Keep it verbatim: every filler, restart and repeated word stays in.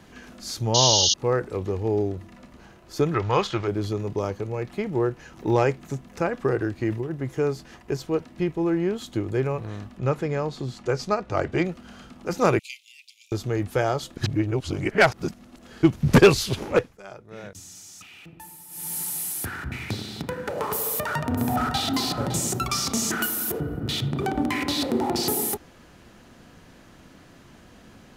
small part of the whole syndrome. Most of it is in the black and white keyboard, like the typewriter keyboard, because it's what people are used to. They don't, mm. nothing else is, that's not typing. That's not a keyboard that's made fast. You know, so you have to do this like that. Right.